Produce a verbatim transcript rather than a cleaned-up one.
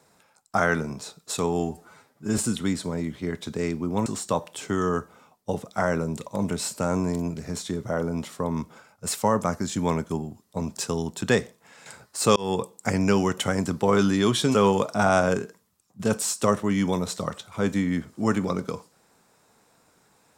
Ireland. So this is the reason why you're here today. We want to stop tour of Ireland, understanding the history of Ireland from as far back as you want to go until today. So I know we're trying to boil the ocean. So uh, let's start where you want to start. How do you, where do you want to go?